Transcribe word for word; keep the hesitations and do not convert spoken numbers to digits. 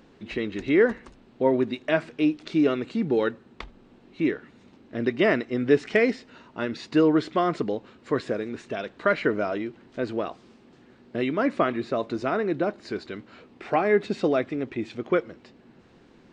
You change it here, or with the F eight key on the keyboard, here. And again, in this case, I'm still responsible for setting the static pressure value as well. Now you might find yourself designing a duct system prior to selecting a piece of equipment.